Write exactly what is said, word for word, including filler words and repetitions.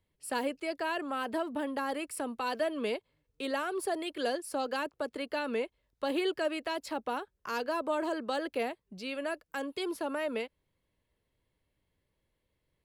साहित्यकार माधव भण्डारीक सम्पादनमे इलामसँ निकलल सौगात पत्रिकामे पहिल कविता छपा आगाँ बढ़ल बलकेँ जीवनक अन्तिम समयमे